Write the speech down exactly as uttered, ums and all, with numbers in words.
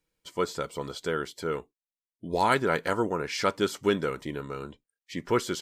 Footsteps on the stairs, too. Why did I ever want to shut this window? Dina moaned. She pushed this